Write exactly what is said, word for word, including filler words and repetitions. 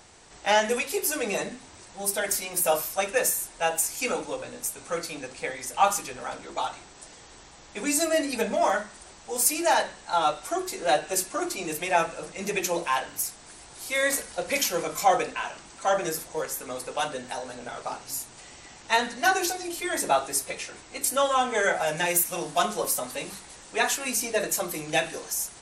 And if we keep zooming in, we'll start seeing stuff like this. That's hemoglobin. It's the protein that carries oxygen around your body. If we zoom in even more, we'll see that, uh, protein, that this protein is made out of individual atoms. Here's a picture of a carbon atom. Carbon is, of course, the most abundant element in our bodies. And now there's something curious about this picture. It's no longer a nice little bundle of something. We actually see that it's something nebulous.